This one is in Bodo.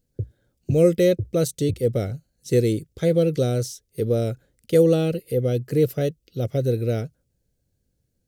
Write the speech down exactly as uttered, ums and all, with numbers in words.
मल्टेड प्लास्टिक एबा जेरै फाइबारग्लास एबा केवलार एबा ग्रेफाइट लाफादेरग्रा।